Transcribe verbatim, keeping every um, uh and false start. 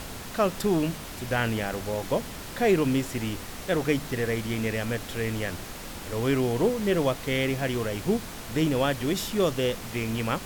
Khartoum, Sudan ya rũgongo, Cairo, Misiri, na rũgaitĩrĩra iria-inĩ rĩa Mediterranean. Rũĩ rũrũ nĩ rwa kerĩ harĩ ũraihu thĩinĩ wa njũĩ ciothe thĩ ng'ima